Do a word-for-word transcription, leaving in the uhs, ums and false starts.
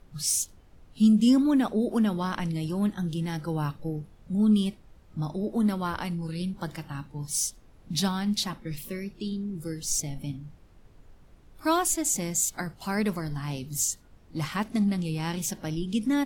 Hindi mo nauunawaan ngayon ang ginagawa ko, ngunit mauunawaan mo rin pagkatapos. John chapter thirteen verse seven. Processes are part of our lives. Lahat ng nangyayari sa paligid natin